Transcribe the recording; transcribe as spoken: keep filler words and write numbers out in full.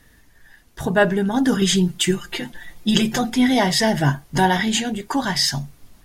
Probablement d'origine turque, il est enterré à Zava, dans la région du Khorassan.